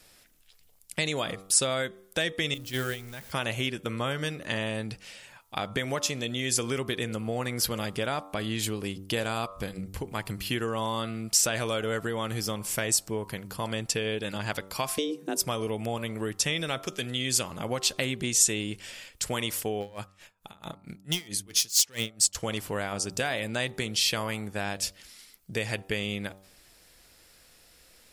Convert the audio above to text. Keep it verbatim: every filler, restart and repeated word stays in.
Anyway, so they've been enduring that kind of heat at the moment, and I've been watching the news a little bit in the mornings when I get up. I usually get up and put my computer on, say hello to everyone who's on Facebook and commented, and I have a coffee. That's my little morning routine, and I put the news on. I watch A B C twenty-four um, News, which streams twenty-four hours a day, and they'd been showing that there had been